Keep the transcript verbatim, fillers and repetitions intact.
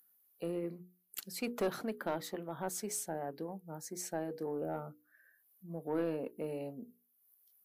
איזושהי טכניקה של מהסי סיידו, מהסי סיידו היה מורה